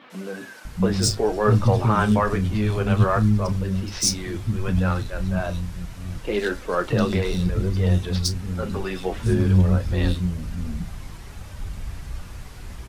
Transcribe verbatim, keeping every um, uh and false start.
And then a place in Fort Worth called Heim Barbecue. Whenever Arkansas played T C U, we went down and got that catered for our tailgate, and it was, again, just unbelievable food, and we're like, man,